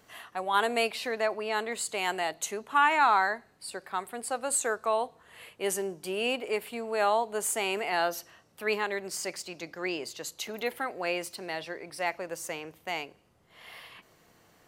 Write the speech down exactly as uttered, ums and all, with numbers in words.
I want to make sure that we understand that two pi r, circumference of a circle, is indeed, if you will, the same as three hundred sixty degrees, just two different ways to measure exactly the same thing.